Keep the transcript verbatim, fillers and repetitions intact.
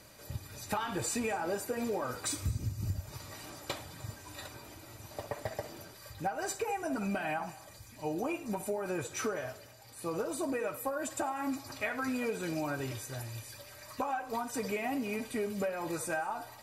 It's time to see how this thing works. Now this came in the mail a week before this trip, so this will be the first time ever using one of these things. But once again, YouTube bailed us out,